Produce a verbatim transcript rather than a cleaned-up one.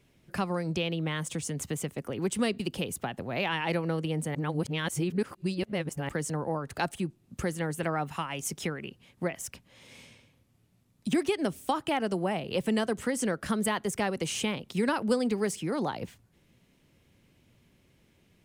covering Danny Masterson specifically, which might be the case, by the way. I, I don't know the ins and outs. Prisoner or a few prisoners that are of high security risk. You're getting the fuck out of the way if another prisoner comes at this guy with a shank. You're not willing to risk your life.